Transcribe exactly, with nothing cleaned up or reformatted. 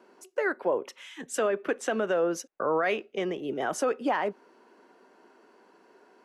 their quote. So I put some of those right in the email. So yeah, I